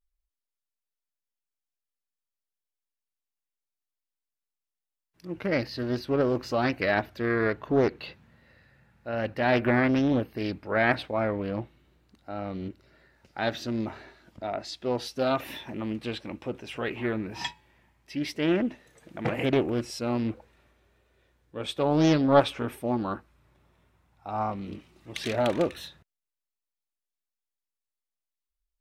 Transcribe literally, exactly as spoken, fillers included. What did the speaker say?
Okay, so this is what it looks like after a quick uh, die grinding with the brass wire wheel. Um, I have some uh, spill stuff, and I'm just going to put this right here in this T-stand. I'm going to hit it with some Rust-Oleum Rust Reformer. Um, we'll see how it looks.